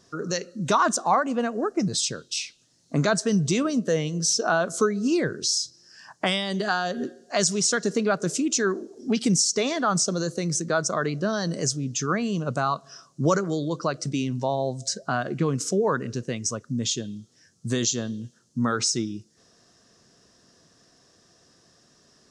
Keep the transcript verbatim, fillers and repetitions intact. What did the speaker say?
that God's already been at work in this church, and God's been doing things uh, for years. And uh, as we start to think about the future, we can stand on some of the things that God's already done as we dream about what it will look like to be involved uh, going forward into things like mission, vision, mercy.